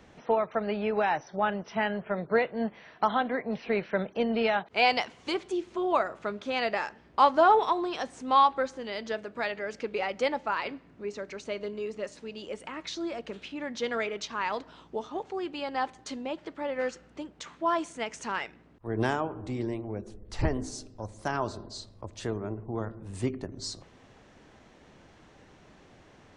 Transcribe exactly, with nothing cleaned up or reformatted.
Four from the U S, one hundred ten from Britain, one hundred three from India, and fifty-four from Canada. Although only a small percentage of the predators could be identified, researchers say the news that Sweetie is actually a computer-generated child will hopefully be enough to make the predators think twice next time. We're now dealing with tens of thousands of children who are victims